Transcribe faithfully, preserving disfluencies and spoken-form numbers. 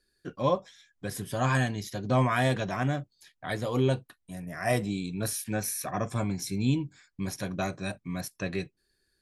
اه. بس بصراحه يعني استجدعوا معايا جدعنه. عايز اقول لك يعني عادي، ناس ناس اعرفها من سنين ما استجدعت ما استجدت